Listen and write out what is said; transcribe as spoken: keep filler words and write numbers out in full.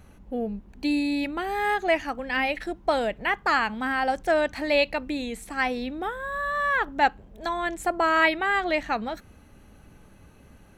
โอ้โฮ ดีมากเลยค่ะคุณไอซ์ คือเปิดหน้าต่างมาแล้วเจอทะเลกระบี่ใสมาก แบบนอนสบายมากเลยค่ะเมื่อ